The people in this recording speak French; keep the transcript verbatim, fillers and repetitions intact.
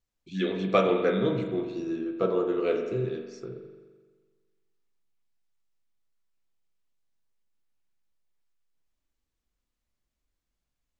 vit- on vit pas dans le même monde, du coup, on vit pas dans la même réalité. Et c'est-